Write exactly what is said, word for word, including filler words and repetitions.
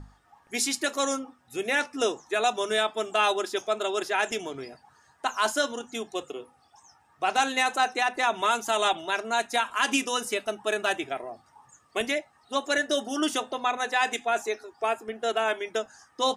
विशिष्ट करून जुन्यातलं ज्याला म्हणूया आपण दहा वर्ष पंधरा वर्ष आधी म्हणूया, तर असं मृत्यूपत्र बदलण्याचा त्या त्या माणसाला मरणाच्या आधी दोन सेकंदपर्यंत अधिकार राहतो. म्हणजे जोपर्यंत तो बोलू शकतो मरणाच्या आधी पाच एक पाच मिनटं दहा मिनटं तो